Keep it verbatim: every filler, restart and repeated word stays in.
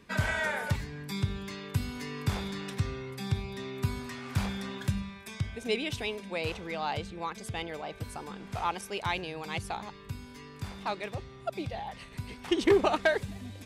This may be a strange way to realize you want to spend your life with someone, but honestly, I knew when I saw how good of a puppy dad you are.